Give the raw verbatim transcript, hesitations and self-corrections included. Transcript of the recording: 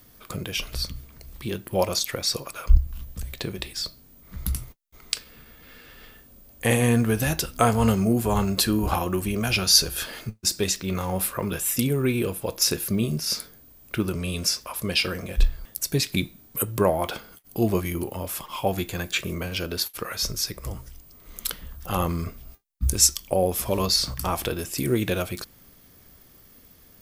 conditions, be it water stress or other activities. And with that, I want to move on to how do we measure S I F. It's basically now from the theory of what S I F means to the means of measuring it. It's basically a broad overview of how we can actually measure this fluorescent signal. Um, this all follows after the theory that I've explained.